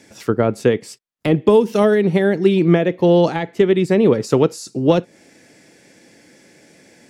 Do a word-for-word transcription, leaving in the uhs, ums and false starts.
for God's sakes. And both are inherently medical activities anyway. So what's what